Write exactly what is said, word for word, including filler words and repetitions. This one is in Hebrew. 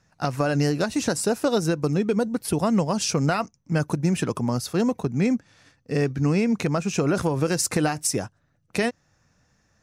אבל אני הרגשתי שהספר הזה בנוי באמת בצורה נורא שונה מהקודמים שלו. כלומר, הספרים הקודמים בנויים כמשהו שהולך ועובר אסקלציה, כן?